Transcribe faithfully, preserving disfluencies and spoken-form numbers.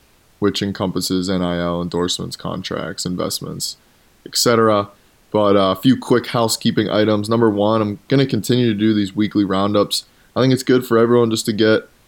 which encompasses N I L, endorsements, contracts, investments, et cetera. But uh, a few quick housekeeping items. Number one, I'm going to continue to do these weekly roundups. I think it's good for everyone just to get